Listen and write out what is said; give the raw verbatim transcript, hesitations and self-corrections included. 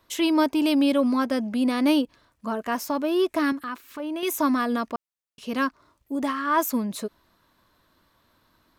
श्रीमतीले मेरो मद्दत बिना नै घरका सबै काम आफै नै सम्हाल्न परेको देखेर उदास हुन्छु।